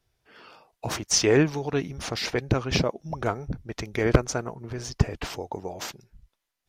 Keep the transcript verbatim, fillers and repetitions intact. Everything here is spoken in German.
Offiziell wurde ihm verschwenderischer Umgang mit den Geldern seiner Universität vorgeworfen.